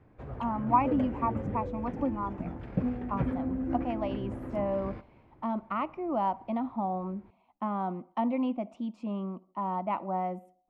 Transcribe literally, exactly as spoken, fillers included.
Um, why do you have this passion? What's going on there? Awesome. Okay, ladies. So um, I grew up in a home um, underneath a teaching uh, that was